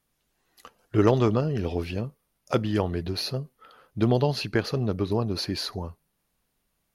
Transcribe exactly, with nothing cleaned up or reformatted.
Le lendemain, il revient, habillé en médecin, demandant si personne n'a besoin de ses soins.